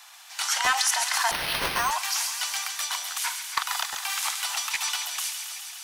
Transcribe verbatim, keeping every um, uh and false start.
So now I'm just going to cut these out.